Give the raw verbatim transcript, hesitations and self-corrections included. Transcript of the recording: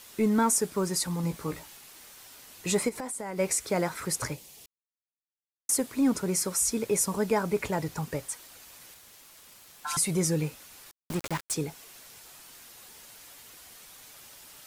Une main se pose sur mon épaule. Je fais face à Alex qui a l'air frustré. Il se plie entre les sourcils et son regard d'éclat de tempête. « Je suis désolé », déclare-t-il.